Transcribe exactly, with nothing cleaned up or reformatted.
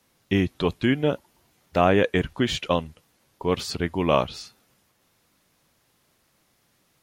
E tuottüna daja eir quist on cuors regulars.